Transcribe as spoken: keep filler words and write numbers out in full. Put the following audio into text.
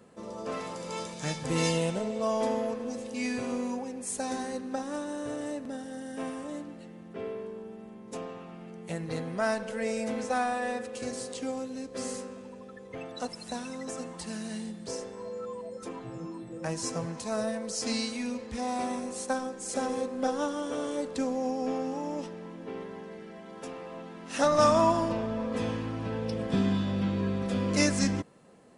I've been alone with you inside my mind, and in my dreams I've kissed your lips a thousand times. I sometimes see you pass outside my door. Hello, is it